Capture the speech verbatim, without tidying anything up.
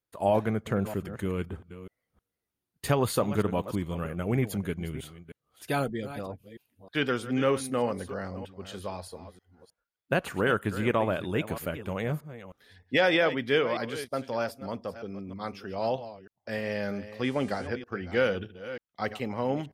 It's all going to turn for the good. Tell us something good about Cleveland right now. We need some good news. It's got to be uphill. Dude, there's no snow on the ground, which is awesome. That's rare because you get all that lake effect, don't you? Yeah, yeah, we do. I just spent the last month up in Montreal, and Cleveland got hit pretty good. I came home,